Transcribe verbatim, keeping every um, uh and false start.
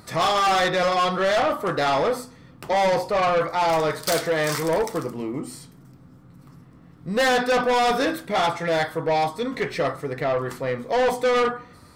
Ty Dellandrea for Dallas. All-Star of Alex Pietrangelo for the Blues. Net deposits, Pastrnak for Boston. Tkachuk for the Calgary Flames. All-Star.